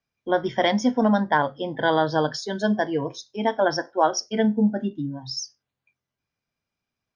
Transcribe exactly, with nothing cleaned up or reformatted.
La diferència fonamental entre les eleccions anteriors era que les actuals eren competitives.